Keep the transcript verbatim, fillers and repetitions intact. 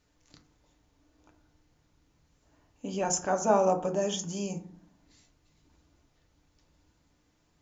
я сказала подожди